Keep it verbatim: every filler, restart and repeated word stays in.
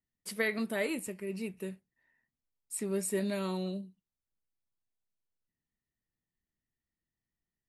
Te perguntar isso, acredita? Se você não.